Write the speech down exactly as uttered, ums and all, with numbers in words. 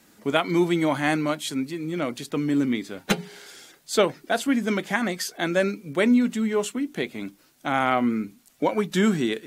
without moving your hand much, and you know, just a millimeter. So that's really the mechanics. And then when you do your sweep picking, um, what we do here